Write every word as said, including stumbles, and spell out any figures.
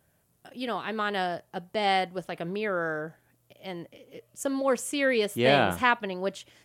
you know, I'm on a, a bed with like a mirror and it, some more serious yeah. things happening, which